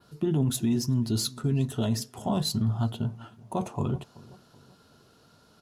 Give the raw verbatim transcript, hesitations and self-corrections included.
Das Bildungswesen des Königreichs Preußen hatte Gotthold